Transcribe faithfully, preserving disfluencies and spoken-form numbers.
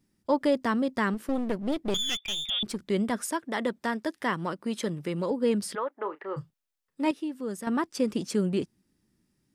ô ca tám mươi tám Full được biết đến là kênh trực tuyến đặc sắc đã đập tan tất cả mọi quy chuẩn về mẫu game slot đổi thưởng ngay khi vừa ra mắt trên thị trường địa